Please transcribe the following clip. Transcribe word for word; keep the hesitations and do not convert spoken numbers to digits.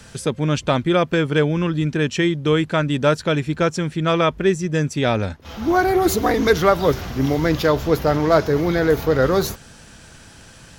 să pună ștampila pe vreunul dintre cei doi candidați calificați în finala prezidențială. Nu are rost să mai mergi la vot, din moment ce au fost anulate unele fără rost.